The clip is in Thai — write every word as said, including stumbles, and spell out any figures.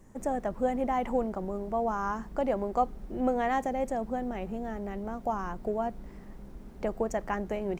เจอแต่เพื่อนที่ได้ทุนกับมึงปะวะก็เดี๋ยวมึงก็มึงน่าจะได้เจอเพื่อนใหม่ที่งานนั้นมากกว่ากูว่าเดี๋ยวกูจัดการตัวเองอยู่